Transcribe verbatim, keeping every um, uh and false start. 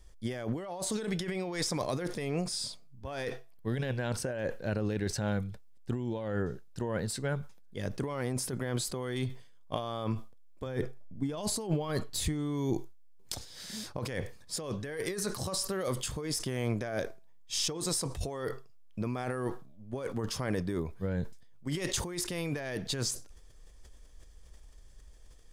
Yeah, we're also going to be giving away some other things, but we're going to announce that at, at a later time through our through our Instagram. Yeah, through our Instagram story. Um, but we also want to... Okay, so there is a cluster of Choice Gang that shows us support no matter what we're trying to do. Right. We get Choice Gang that just